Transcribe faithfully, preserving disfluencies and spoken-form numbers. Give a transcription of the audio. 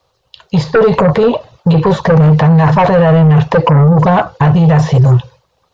Historikoki, Gipuzkera eta Nafarreraren arteko muga adierazi du.